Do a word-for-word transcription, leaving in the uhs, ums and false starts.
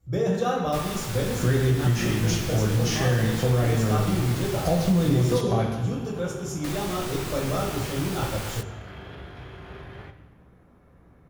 Greatly appreciate your support and sharing for writing a review. Ultimately, what this podcast